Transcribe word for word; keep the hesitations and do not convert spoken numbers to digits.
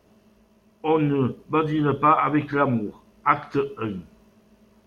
On ne badine pas avec l'amour. Acte un.